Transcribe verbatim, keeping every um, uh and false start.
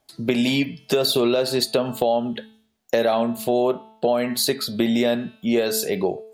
believed the solar system formed around four point six billion years ago.